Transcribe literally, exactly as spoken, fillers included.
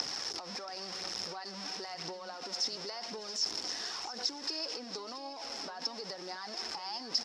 of drawing one black ball out of three black balls. और चूँकि इन दोनों बातों के दरमियान and